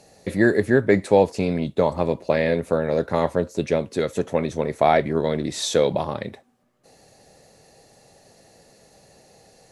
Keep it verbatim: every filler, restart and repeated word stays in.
if you're if you're a Big twelve team and you don't have a plan for another conference to jump to after twenty twenty-five, you're going to be so behind.